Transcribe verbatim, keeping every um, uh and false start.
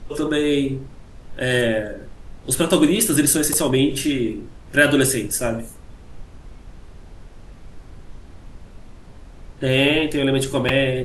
também. É, os protagonistas, eles são essencialmente pré-adolescentes, sabe? Tem, tem um elemento de comédia.